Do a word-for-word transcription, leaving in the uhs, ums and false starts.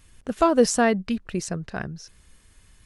The father sighed deeply sometimes.